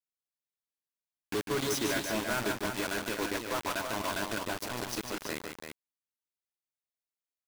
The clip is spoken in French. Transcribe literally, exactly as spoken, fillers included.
Le policier la contraint de conduire l'interrogatoire en attendant l'intervention de ses collègues.